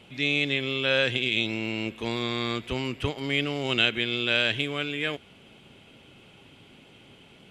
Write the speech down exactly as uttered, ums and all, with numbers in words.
دين الله إن كنتم تؤمنون بالله واليوم